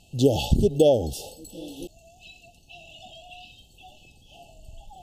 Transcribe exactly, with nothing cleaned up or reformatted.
Yeah, good dogs.